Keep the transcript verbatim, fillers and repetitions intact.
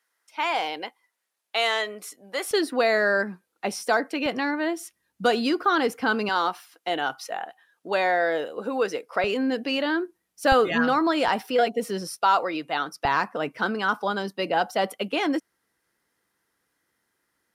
ten. And this is where I start to get nervous. But UConn is coming off an upset where, who was it, Creighton that beat them? So yeah. normally I feel like this is a spot where you bounce back, like coming off one of those big upsets. Again, this